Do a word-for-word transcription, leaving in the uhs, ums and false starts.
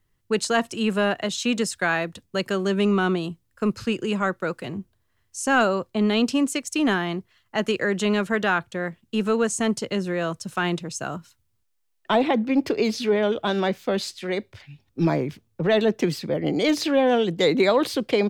which left Eva, as she described, like a living mummy, completely heartbroken. So, in nineteen sixty-nine, at the urging of her doctor, Eva was sent to Israel to find herself. I had been to Israel on my first trip. My relatives were in Israel. They, they also came